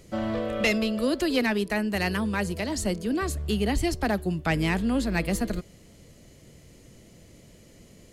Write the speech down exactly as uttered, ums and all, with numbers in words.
Benvingut, oient habitant de la nau màgica a les set llunes, i gràcies per acompanyar-nos en aquesta